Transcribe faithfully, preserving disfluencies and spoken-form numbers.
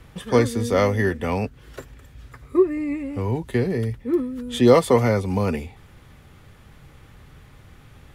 Those places out here don't. Okay. She also has money.